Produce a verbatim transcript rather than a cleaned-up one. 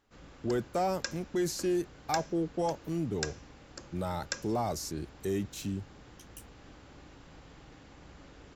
Weta mkpịsị akwụkwọ ndụ na klaasị echi.